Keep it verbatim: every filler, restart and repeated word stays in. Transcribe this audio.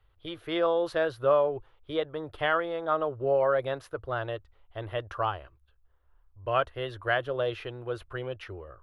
He feels as though he had been carrying on a war against the planet and had triumphed. But his gratulation was premature.